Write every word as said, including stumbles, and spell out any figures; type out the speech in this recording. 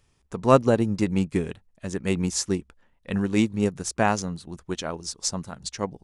The bloodletting did me good, as it made me sleep, and relieved me of the spasms with which I was sometimes troubled.